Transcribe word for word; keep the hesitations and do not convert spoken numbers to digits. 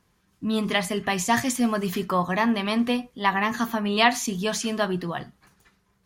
Mientras el paisaje se modificó grandemente, la granja familiar siguió siendo habitual.